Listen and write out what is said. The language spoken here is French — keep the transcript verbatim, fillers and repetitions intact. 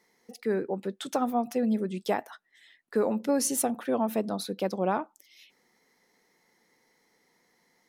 qu'on peut tout inventer au niveau du cadre, qu'on peut aussi s'inclure en fait dans ce cadre-là.